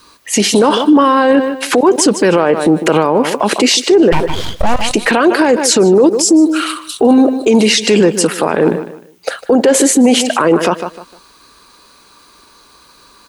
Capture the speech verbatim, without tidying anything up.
sich nochmal vorzubereiten drauf, auf die Stille, die Krankheit zu nutzen, um in die Stille zu fallen. Und das ist nicht einfach.